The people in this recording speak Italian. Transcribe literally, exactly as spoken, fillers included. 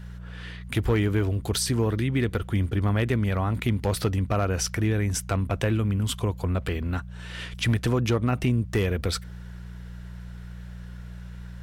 Che poi io avevo un corsivo orribile, per cui in prima media mi ero anche imposto ad imparare a scrivere in stampatello minuscolo con la penna. Ci mettevo giornate intere per scrivere